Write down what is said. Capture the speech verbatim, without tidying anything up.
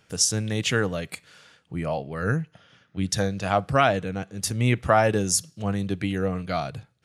the sin nature, like we all were, we tend to have pride. And, and to me, pride is wanting to be your own God.